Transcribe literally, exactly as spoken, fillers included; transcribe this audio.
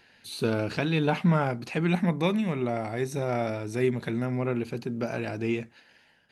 بس آه، خلي اللحمة، بتحبي اللحمة الضاني ولا عايزة زي ما كلناها المرة اللي فاتت بقى العادية؟